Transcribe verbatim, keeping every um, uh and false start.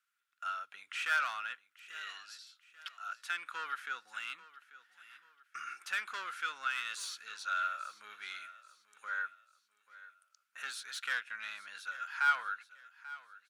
uh, being shed on it is uh, ten Cloverfield Lane. ten Cloverfield Lane is, is a, a movie where his his character name is uh, Howard,